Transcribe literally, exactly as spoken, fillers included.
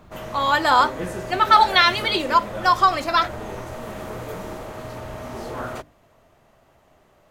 อ๋อเหรอแล้วมาเข้าห้องน้ำนี่ไม่ได้อยู่นอกนอกห้องเลยใช่ปะ